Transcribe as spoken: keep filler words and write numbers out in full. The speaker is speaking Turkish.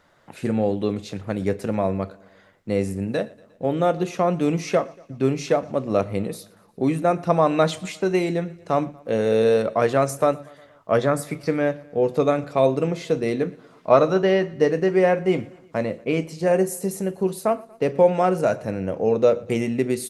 firma olduğum için hani yatırım almak nezdinde. Onlar da şu an dönüş yap dönüş yapmadılar henüz. O yüzden tam anlaşmış da değilim. Tam e, ajanstan ajans fikrimi ortadan kaldırmış da değilim. Arada de derede bir yerdeyim. Hani e-ticaret sitesini kursam depom var zaten, hani orada belirli bir